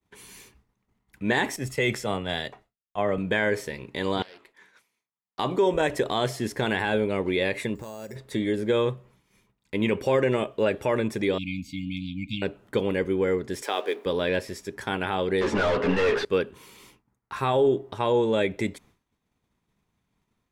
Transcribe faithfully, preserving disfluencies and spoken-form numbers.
Max's takes on that are embarrassing. And like, I'm going back to us just kind of having our reaction pod two years ago. And, you know, pardon, our, like, pardon to the audience, you know, I mean, we're kind of going everywhere with this topic, but, like, that's just kind of how it is now with the Knicks. But how, how, like, did